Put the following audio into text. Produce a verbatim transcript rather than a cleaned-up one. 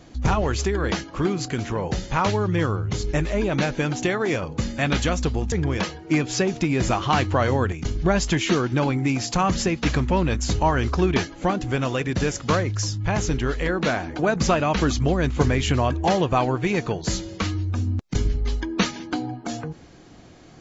power steering, cruise control, power mirrors, an A M F M stereo, and adjustable steering wheel. If safety is a high priority, rest assured knowing these top safety components are included: front ventilated disc brakes, passenger airbag. Website offers more information on all of our vehicles.